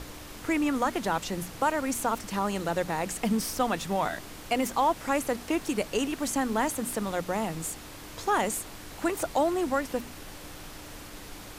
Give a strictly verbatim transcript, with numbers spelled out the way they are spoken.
premium luggage options, buttery soft Italian leather bags, and so much more. And is all priced at fifty to eighty percent less than similar brands. Plus, Quince only works with...